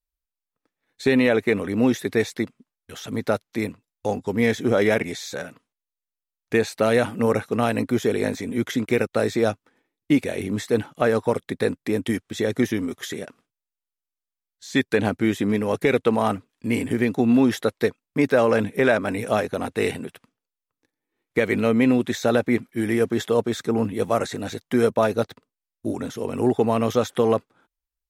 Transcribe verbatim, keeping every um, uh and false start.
Sen jälkeen oli muistitesti, jossa mitattiin, onko mies yhä järjissään. Testaaja, nuorehko nainen, kyseli ensin yksinkertaisia, ikäihmisten ajokorttitenttien tyyppisiä kysymyksiä. Sitten hän pyysi minua kertomaan, niin hyvin kuin muistatte, mitä olen elämäni aikana tehnyt. Kävin noin minuutissa läpi yliopisto-opiskelun ja varsinaiset työpaikat Uuden Suomen ulkomaanosastolla,